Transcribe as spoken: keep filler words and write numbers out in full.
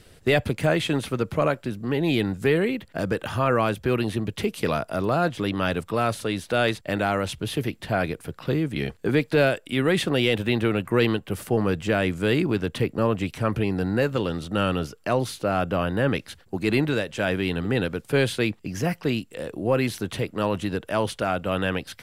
The applications for the product is many and varied, uh, but high-rise buildings in particular are largely made of glass these days and are a specific target for Clearview. Victor, you recently entered into an agreement to form a J V with a technology company in the Netherlands known as Elstar Dynamics. We'll get into that J V in a minute, but firstly, exactly uh, what is the technology that Elstar Dynamics